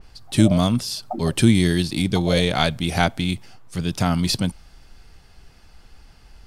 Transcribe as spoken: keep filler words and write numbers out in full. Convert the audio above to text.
two months or two years. Either way, I'd be happy for the time we spent